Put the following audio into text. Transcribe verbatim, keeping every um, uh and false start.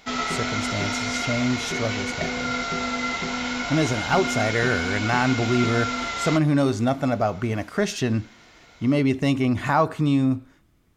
Circumstances change, struggles happen. And as an outsider or a non-believer, someone who knows nothing about being a Christian, you may be thinking, how can you